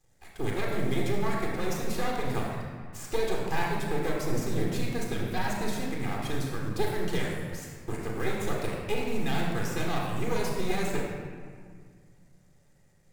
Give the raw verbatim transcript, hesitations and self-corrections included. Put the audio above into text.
to every major marketplace and shopping cart. Schedule package pickups and see your cheapest and fastest shipping options from different carriers, with the rates up to eighty-nine percent off U S P S.